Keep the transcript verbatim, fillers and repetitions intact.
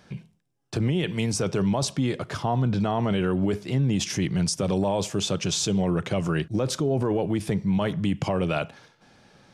To me, it means that there must be a common denominator within these treatments that allows for such a similar recovery. Let's go over what we think might be part of that.